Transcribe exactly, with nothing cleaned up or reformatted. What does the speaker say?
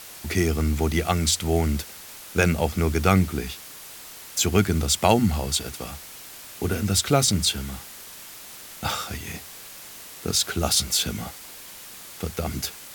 kehren, wo die Angst wohnt, wenn auch nur gedanklich. Zurück in das Baumhaus etwa. Oder in das Klassenzimmer. Ach je, das Klassenzimmer. Verdammt.